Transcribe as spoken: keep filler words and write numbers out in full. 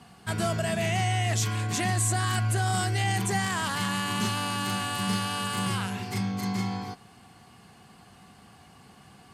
A dobre vieš, že sa to nedá.